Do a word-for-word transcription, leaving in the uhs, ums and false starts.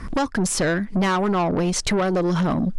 Welcome, sir, now and always, to our little home.